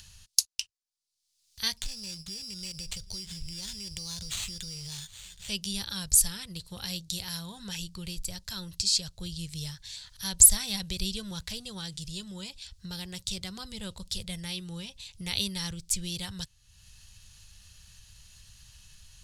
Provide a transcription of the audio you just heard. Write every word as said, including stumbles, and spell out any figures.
Akenya aingĩ nĩ mendete kũigithia nĩ ũndũ wa rũciũ rwega. Bengi ya Absa nĩkuo aingĩ ao mahingũrĩte akaunti cia kũigithia. Absa yambĩrĩirio mwaka-inĩ wa ngiri ĩmwe magana kenda ma mĩrongo kenda na ĩmwe na ĩna aruti wĩra